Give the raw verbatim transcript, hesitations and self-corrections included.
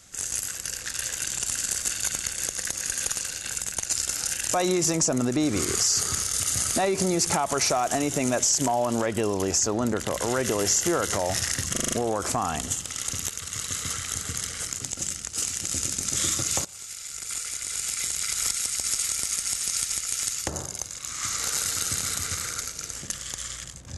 by using some of the B Bs. Now you can use copper shot. Anything that's small and regularly cylindrical or regularly spherical will work fine.